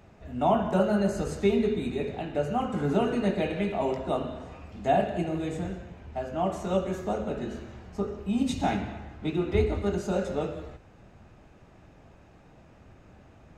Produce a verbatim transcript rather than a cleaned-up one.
not done on a sustained period and does not result in academic outcome, that innovation has not served its purposes. So each time when you take up a research work,